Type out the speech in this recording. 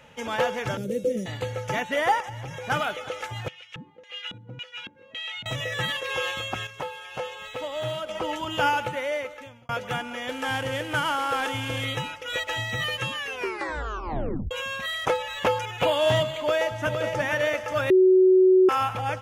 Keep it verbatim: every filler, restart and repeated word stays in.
माया से डरा देते हैं। कैसे? शाबाश। हो दूल्हा देख मगन नर नारी, हो कोई छत पैरे कोई